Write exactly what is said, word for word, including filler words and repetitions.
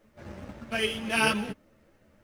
بين